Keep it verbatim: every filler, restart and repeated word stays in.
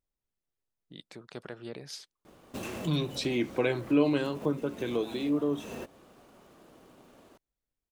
¿Y tú qué prefieres? Mm, Sí, por ejemplo, me he dado cuenta que los libros